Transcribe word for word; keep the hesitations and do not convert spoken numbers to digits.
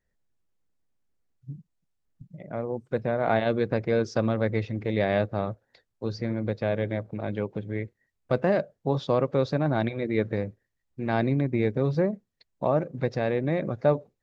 और वो बेचारा आया भी था, केवल समर वेकेशन के लिए आया था। उसी में बेचारे ने अपना जो कुछ भी, पता है, वो सौ रुपये उसे ना नानी ने दिए थे। नानी ने दिए थे उसे। और बेचारे ने मतलब